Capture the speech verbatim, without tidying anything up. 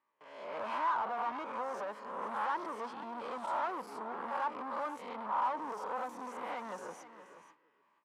Herr aber war mit Josef und wandte sich ihm in Treue zu und gab ihm Gunst in den Augen des obersten des Gefängnisses.